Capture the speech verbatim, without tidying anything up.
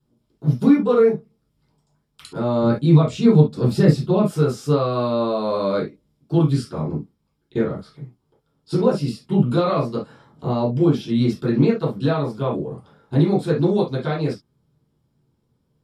выборы э, и вообще вот вся ситуация с э, Курдистаном иракским. Согласись, тут гораздо э, больше есть предметов для разговора. Они могут сказать, ну вот, наконец,